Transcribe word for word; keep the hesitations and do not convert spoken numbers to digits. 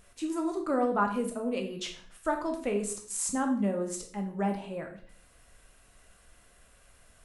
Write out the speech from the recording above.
She was a little girl about his own age, freckled-faced, snub-nosed, and red-haired.